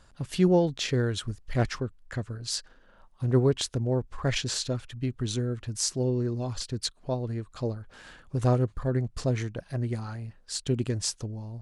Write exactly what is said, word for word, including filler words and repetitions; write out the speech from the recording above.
a few old chairs with patchwork covers, under which the more precious stuff to be preserved had slowly lost its quality of color, without imparting pleasure to any eye, stood against the wall.